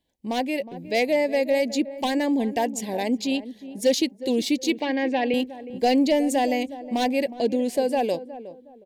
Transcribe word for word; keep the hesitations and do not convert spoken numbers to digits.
मागीर वेगळे वेगळे जीं पानां म्हणटात झाडांची जशीं तुळशीचीं पानां जालीं गंजन जालें मागीर अदुळसा जालो